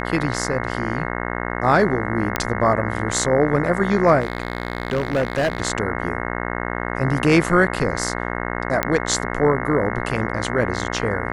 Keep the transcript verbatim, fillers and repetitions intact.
"Kitty," said he, "I will read to the bottom of your soul whenever you like. Don't let that disturb you." And he gave her a kiss, at which the poor girl became as red as a cherry.